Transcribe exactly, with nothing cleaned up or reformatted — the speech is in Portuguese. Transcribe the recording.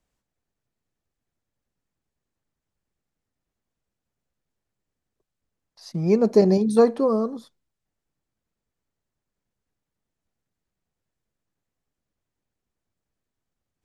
Sim, não tem nem dezoito anos.